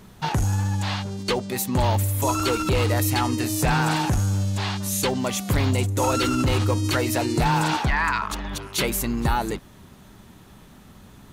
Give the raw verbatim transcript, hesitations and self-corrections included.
Dopest motherfucker, yeah, that's how I'm designed. So much preem, they thought a nigga praise a lie. Chasing knowledge.